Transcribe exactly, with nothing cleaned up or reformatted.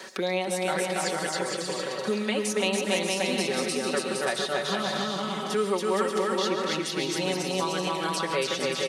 Experienced artist who makes mainstream videos her professional home. Through her work, she brings museum quality conservation